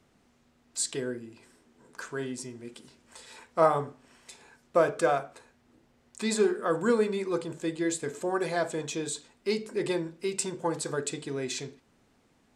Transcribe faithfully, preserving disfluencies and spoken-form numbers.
scary, crazy Mickey. Um, but uh, these are, are really neat looking figures. They're four and a half inches, eight, again, eighteen points of articulation.